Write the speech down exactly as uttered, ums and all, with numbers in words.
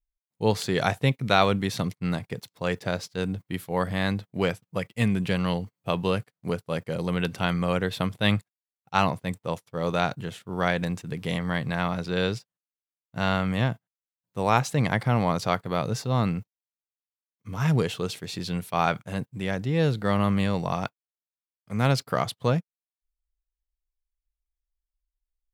We'll see. I think that would be something that gets play tested beforehand with like in the general public with like a limited time mode or something. I don't think they'll throw that just right into the game right now as is. Um, yeah. The last thing I kind of want to talk about, this is on my wish list for season five, and the idea has grown on me a lot, and that is crossplay.